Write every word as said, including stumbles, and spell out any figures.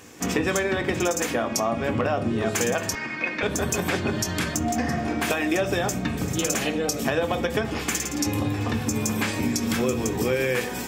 छः छः महीने लेके चलाते, क्या बात है, बड़े आदमी है यहाँ पे यार। कहाँ इंडिया से? यहाँ हैदराबाद तक का। ओए ओए